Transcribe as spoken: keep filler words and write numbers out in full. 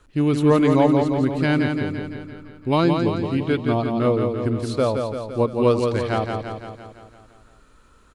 He was running almost mechanically. Blindly, he did not know himself what was to happen.